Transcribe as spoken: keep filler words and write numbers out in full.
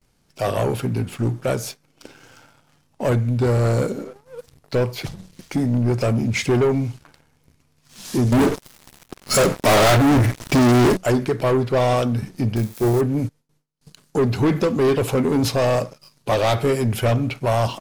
darauf in den Flugplatz. Und äh, dort gingen wir dann in Stellung in äh, Baracken, die eingebaut waren in den Boden. Und hundert Meter von unserer Baracke entfernt war